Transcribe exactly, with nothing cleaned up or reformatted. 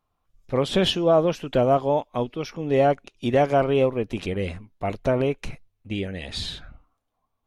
Prozesua adostuta dago hauteskundeak iragarri aurretik ere, Partalek dionez.